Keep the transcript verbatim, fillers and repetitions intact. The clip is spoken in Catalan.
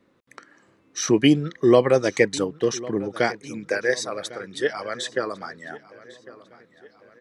Sovint l'obra d'aquests autors provocà interès a l'estranger abans que a Alemanya.